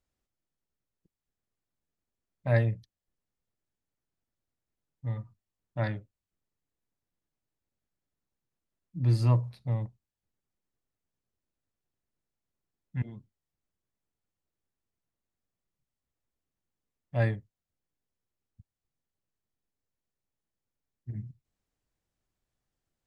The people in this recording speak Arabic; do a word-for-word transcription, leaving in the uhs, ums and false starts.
ايوه. اه. ايوه. بالظبط. اه. مم. ايوه. مم.